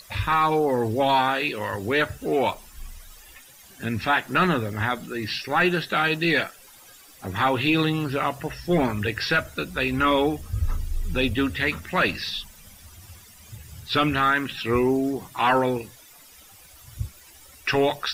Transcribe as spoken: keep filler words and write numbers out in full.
how or why or wherefore. In fact, none of them have the slightest idea of how healings are performed, except that they know they do take place, sometimes through oral talks